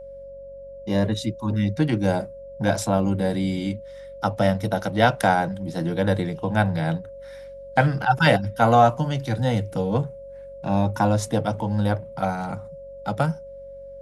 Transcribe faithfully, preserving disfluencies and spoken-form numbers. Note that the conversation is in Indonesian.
Ya risikonya itu juga nggak selalu dari apa yang kita kerjakan, bisa juga dari lingkungan kan. Kan apa ya? Kalau aku mikirnya itu, eh, kalau setiap aku ngeliat eh, apa